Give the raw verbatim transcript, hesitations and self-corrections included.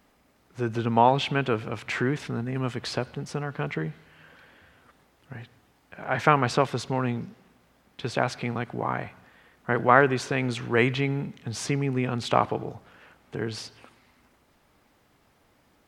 the, the demolishment of, of truth in the name of acceptance in our country. Right? I found myself this morning just asking, like, why? Right? Why are these things raging and seemingly unstoppable? There's